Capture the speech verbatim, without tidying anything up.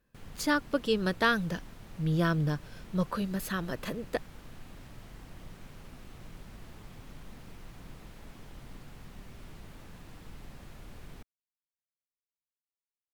ꯆꯥꯛꯄꯒꯤ ꯃꯇꯥꯡꯗ ꯃꯤꯌꯥꯝꯅ ꯃꯈꯣꯏ ꯃꯁꯥ ꯃꯊꯟꯇ